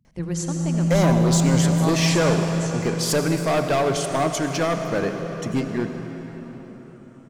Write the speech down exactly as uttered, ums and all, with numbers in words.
There was something about and listeners of this show will get a seventy-five dollars sponsored job credit to get your